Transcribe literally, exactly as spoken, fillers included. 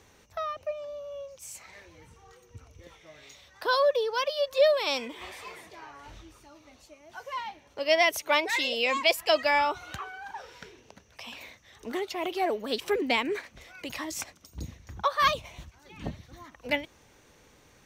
Paw Prince. Cody, what are you doing? He's so vicious. Okay. Look at that scrunchie. You're a Visco girl. Okay. I'm going to try to get away from them because... Oh, hi. I'm going to...